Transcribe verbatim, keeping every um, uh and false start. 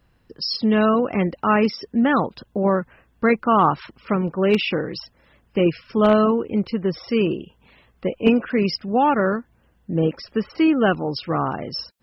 snow and ice melt or break off from glaciers. They flow into the sea. The increased water makes the sea levels rise.